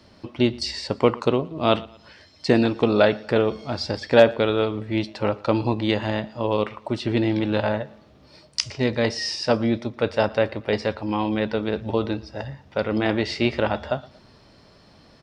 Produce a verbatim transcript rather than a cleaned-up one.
Please support करो और channel को लाइक करो और सब्सक्राइब कर दो। व्यूज थोड़ा कम हो गया है और कुछ भी नहीं मिल रहा है, इसलिए गाइस सब यूट्यूब पर चाहता है कि पैसा कमाऊँ। मैं तो बहुत दिन से है, पर मैं अभी सीख रहा था।